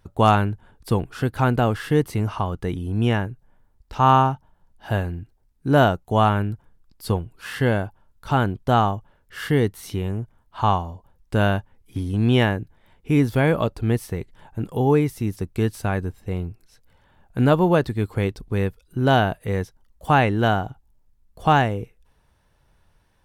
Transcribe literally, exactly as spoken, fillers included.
官总是看到事情好的一面，他很乐观，总是看到事情好的一面。He is very optimistic and always sees the good side of things. Another word to equate with 乐 is 快乐，快